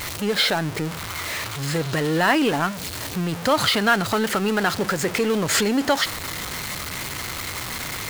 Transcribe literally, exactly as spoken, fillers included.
ישנתי, ובלילה, מתוך שינה, נכון, לפעמים אנחנו כזה כאילו נופלים מתוך